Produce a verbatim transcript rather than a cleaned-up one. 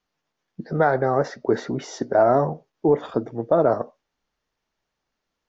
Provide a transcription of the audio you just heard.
Lameɛna aseggas wis sebɛa ur txeddmeḍ ara.